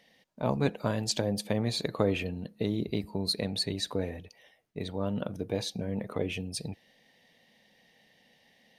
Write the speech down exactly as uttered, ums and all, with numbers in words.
Albert Einstein's famous equation E equals mc squared is one of the best known equations in